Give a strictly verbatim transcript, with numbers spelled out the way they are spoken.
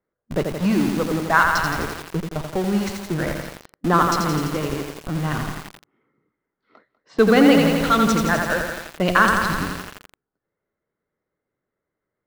But you will be baptized with the Holy Spirit not many days from now." So when they had come together, they asked him,